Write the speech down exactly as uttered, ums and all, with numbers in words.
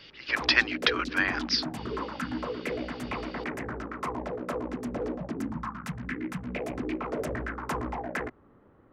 He continued to advance.